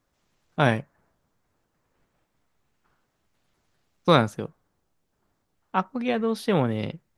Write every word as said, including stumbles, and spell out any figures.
はい。そうなんですよ。アコギはどうしてもね、